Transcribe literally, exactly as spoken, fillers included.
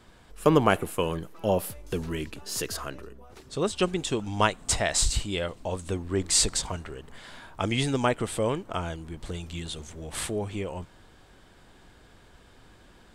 from the microphone of the Rig six hundred. So let's jump into a mic test here of the Rig six hundred. I'm using the microphone and we're playing Gears of War four here on